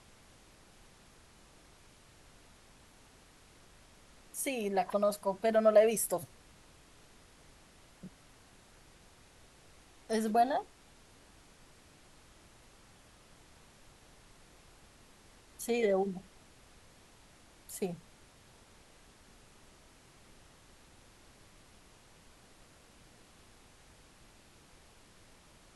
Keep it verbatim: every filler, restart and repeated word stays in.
Sí, la conozco, pero no la he visto. ¿Es buena? Sí, de uno. Sí.